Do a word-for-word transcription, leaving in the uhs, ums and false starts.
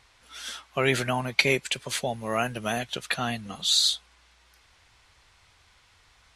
Or even on a cape to perform a random act of kindness.